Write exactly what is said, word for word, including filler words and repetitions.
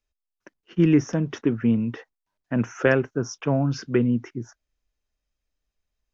He listened to the wind, and felt the stones beneath his